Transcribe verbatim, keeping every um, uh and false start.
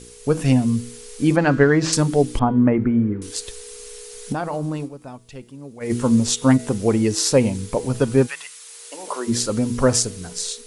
With him, even a very simple pun may be used, not only without taking away from the strength of what he is saying, but with a vivid increase of impressiveness.